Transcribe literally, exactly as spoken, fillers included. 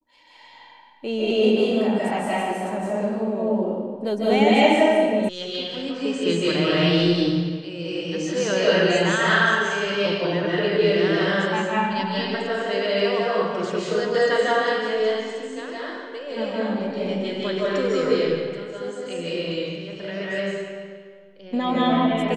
Y Y nunca, o sea, casi, o sea, fueron como dos dos meses. meses y Y aquí es muy difícil por difícil por ahí, ahí, eh, no eh, no sé, o sé, organizarse o organizarse o poner poner prioridades. prioridades. Mira, a mí me Ajá. pasó al Al revés, revés, ¿no? porque yo Porque yo pude pude empezar una empezar una actividad actividad física, física, pero pero Ajá. le metí metí tiempo al tiempo al estudio. estudio. Entonces, Entonces, eh, estoy eh, al estoy al revés. revés. No, no, es Eh, que